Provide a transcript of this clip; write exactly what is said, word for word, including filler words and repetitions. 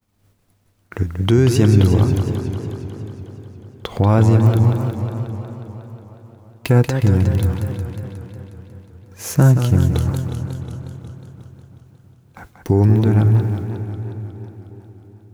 le deuxième doigt, troisième doigt, quatrième doigt, cinquième doigt, la paume de la main,